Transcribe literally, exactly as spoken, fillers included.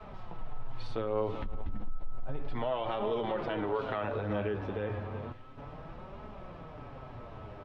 So I think tomorrow I'll have a little more time to work on it than I did today.